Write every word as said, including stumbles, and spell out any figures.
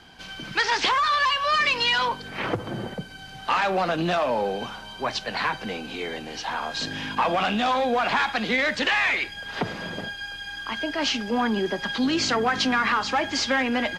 Missus Harold, I'm warning you! I want to know what's been happening here in this house. I want to know what happened here today! I think I should warn you that the police are watching our house right this very minute.